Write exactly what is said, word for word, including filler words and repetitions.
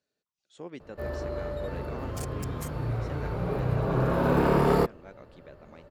Soovitatakse ka oregano või sellega valeta vilja, mis on väga kibeda maitsega.